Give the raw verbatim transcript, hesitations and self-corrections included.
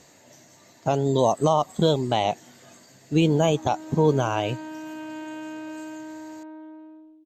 ตำรวจนอกเครื่องแบบวิ่งไล่จับผู้ร้าย